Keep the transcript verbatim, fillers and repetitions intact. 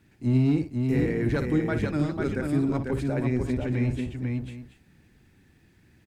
E, e é, eu já estou imaginando, imaginando, eu até fiz uma postagem recentemente, recentemente